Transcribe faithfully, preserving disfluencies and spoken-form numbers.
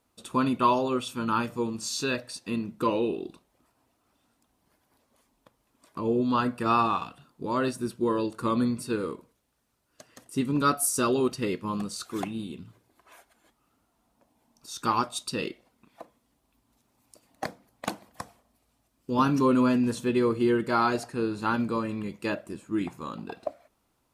twenty dollars for an iPhone six in gold. Oh my god, what is this world coming to? It's even got sellotape on the screen. Scotch tape. Well, I'm going to end this video here, guys, because I'm going to get this refunded.